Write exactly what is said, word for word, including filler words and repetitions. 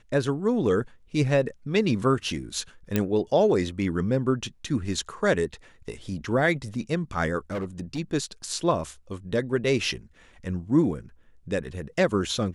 As a ruler, he had many virtues, and it will always be remembered to his credit that he dragged the empire out of the deepest slough of degradation and ruin that it had ever sunk